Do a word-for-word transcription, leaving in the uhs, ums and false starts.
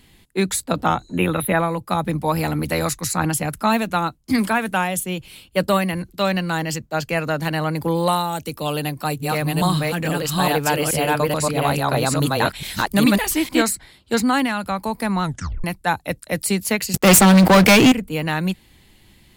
yksi tota, dildo siellä ollut kaapin pohjalla, mitä joskus aina sieltä kaivetaan, kaivetaan esiin. Ja toinen, toinen nainen sitten taas kertoo, että hänellä on niinku laatikollinen kaikkea mahdollista eri värisiä ja kokoisia vaikka ja mitä. No mitä sitten, jos, jos nainen alkaa kokemaan, että et, et siitä seksistä ei saa niinku oikein irti enää mitään?